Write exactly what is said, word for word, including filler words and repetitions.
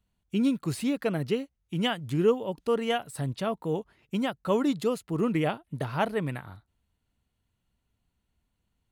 ᱤᱧᱤᱧ ᱠᱩᱥᱤ ᱟᱠᱟᱱᱟ ᱡᱮ ᱤᱧᱟᱹᱜ ᱡᱤᱨᱟᱹᱣ ᱚᱠᱛᱚ ᱨᱮᱭᱟᱜ ᱥᱟᱧᱪᱟᱣ ᱠᱚ ᱤᱧᱟᱹᱜ ᱠᱟᱹᱣᱰᱤ ᱡᱚᱥ ᱯᱩᱨᱩᱱ ᱨᱮᱭᱟᱜ ᱰᱟᱦᱟᱨ ᱨᱮ ᱢᱮᱱᱟᱜᱼᱟ ᱾